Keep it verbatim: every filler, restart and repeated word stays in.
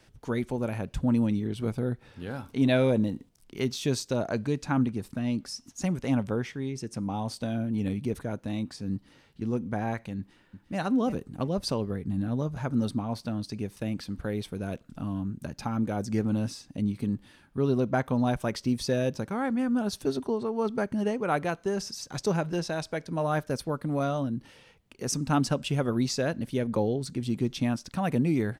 grateful that I had twenty-one years with her. Yeah. You know, and it, it's just a, a good time to give thanks. Same with anniversaries. It's a milestone. You know, you give God thanks and you look back and, man, I love it. I love celebrating and I love having those milestones to give thanks and praise for that um, that time God's given us. And you can really look back on life like Steve said. It's like, all right, man, I'm not as physical as I was back in the day, but I got this. I still have this aspect of my life that's working well. And it sometimes helps you have a reset. And if you have goals, it gives you a good chance to kind of like a new year.